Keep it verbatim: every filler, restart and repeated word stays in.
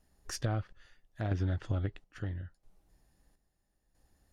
staff as an athletic trainer.